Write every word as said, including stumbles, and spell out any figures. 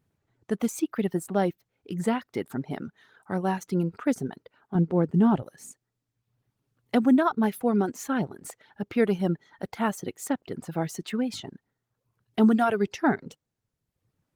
that the secret of his life exacted from him our lasting imprisonment on board the Nautilus? And would not my four-month silence appear to him a tacit acceptance of our situation? And would not a return